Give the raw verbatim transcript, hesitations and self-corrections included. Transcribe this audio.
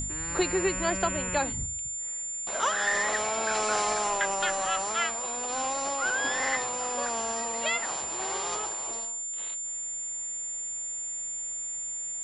Quick, quick, quick, no stopping, go.